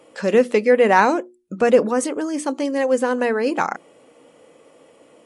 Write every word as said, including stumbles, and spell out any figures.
Could have figured it out, but it wasn't really something that was on my radar.